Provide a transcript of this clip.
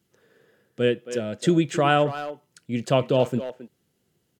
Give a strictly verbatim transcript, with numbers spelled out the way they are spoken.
But uh, two-week trial, you can talk Dolphin